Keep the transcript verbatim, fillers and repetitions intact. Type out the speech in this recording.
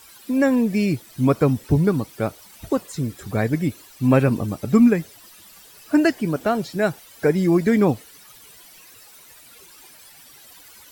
ꯅꯪꯗꯤ ꯃꯇꯝ ꯄꯨꯝꯅꯃꯛꯇ ꯄꯣꯠꯁꯤꯡ ꯊꯨꯒꯥꯏꯕꯒꯤ ꯃꯔꯝ ꯑꯃ ꯑꯗꯨꯝ ꯂꯩ꯫ ꯍꯟꯗꯛꯀꯤ ꯃꯇꯥꯡꯁꯤꯅ ꯀꯔꯤ ꯑꯣꯏꯗꯣꯏꯅꯣ?